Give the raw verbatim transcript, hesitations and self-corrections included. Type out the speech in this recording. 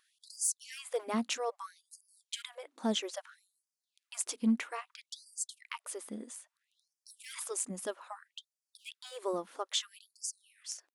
to disguise the natural bonds and legitimate pleasures of home, is to contract a taste for excesses, the restlessness of heart, and the evil of fluctuating desires.